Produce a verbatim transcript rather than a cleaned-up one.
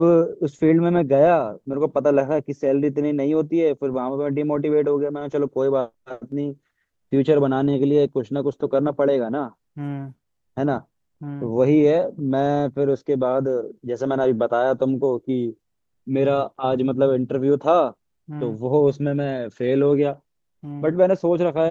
उस फील्ड में मैं गया, मेरे को पता लगा कि सैलरी इतनी नहीं होती है, फिर वहां पर मैं डिमोटिवेट हो गया। मैं चलो कोई बात नहीं, फ्यूचर बनाने के लिए कुछ ना कुछ तो करना पड़ेगा ना, हम्म। है ना। तो हम्म। वही है। मैं फिर उसके बाद, जैसे मैंने अभी बताया तुमको कि मेरा आज मतलब इंटरव्यू था, तो हम्म। वो उसमें मैं फेल हो गया। हम्म। बट मैंने सोच रखा है